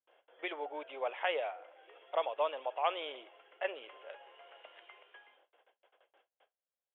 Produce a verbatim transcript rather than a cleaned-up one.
بالوجود والحياة. رمضان المطعني، النيل.